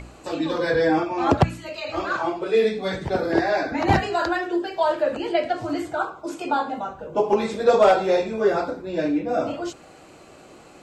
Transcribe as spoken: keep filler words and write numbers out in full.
तभी तो कह रहे हैं हम हाँ, तो इसलिए कह रहे हैं हम हम्बली रिक्वेस्ट कर रहे हैं। मैंने अभी वन वन टू पे कॉल कर दिया, लेट द पुलिस का, उसके बाद मैं बात करूँ। तो पुलिस भी तो बाहर ही आएगी, वो यहाँ तक नहीं आएगी ना।